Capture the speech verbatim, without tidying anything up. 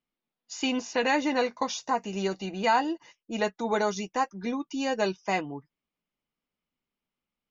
S'insereix en el costat iliotibial i la tuberositat glútia del fèmur.